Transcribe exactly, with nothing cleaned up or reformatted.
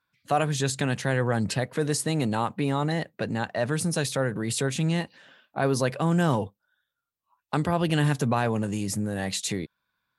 thought I was just going to try to run tech for this thing and not be on it. But now, ever since I started researching it, I was like, oh no, I'm probably going to have to buy one of these in the next two years.